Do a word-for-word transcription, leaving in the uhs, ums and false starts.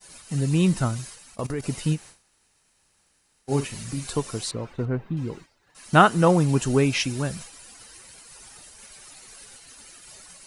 In the meantime, Abricotina Fortune betook herself to her heels, not knowing which way she went.